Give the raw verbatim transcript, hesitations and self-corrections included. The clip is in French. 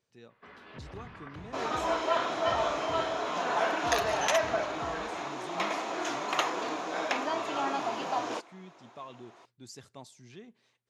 Dis-toi que même... Il parle de, de certains sujets